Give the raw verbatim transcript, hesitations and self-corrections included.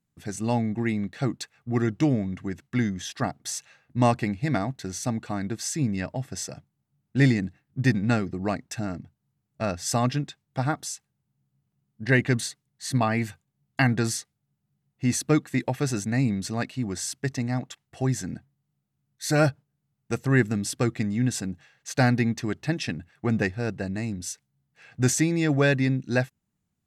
of his long green coat were adorned with blue straps, marking him out as some kind of senior officer. Lillian didn't know the right term. A sergeant, perhaps? Jacobs, Smythe, Anders. He spoke the officers' names like he was spitting out poison. Sir? The three of them spoke in unison, standing to attention when they heard their names. The senior Werdian left